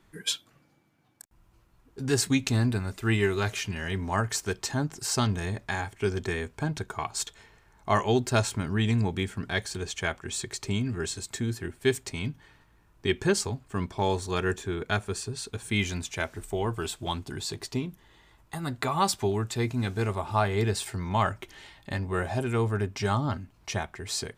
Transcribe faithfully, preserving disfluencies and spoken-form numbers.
This weekend in the three-year lectionary marks the tenth Sunday after the day of Pentecost. Our Old Testament reading will be from Exodus chapter sixteen, verses two through fifteen, the epistle from Paul's letter to Ephesus, Ephesians chapter four, verse one through sixteen, and the Gospel. We're taking a bit of a hiatus from Mark, and we're headed over to John chapter six.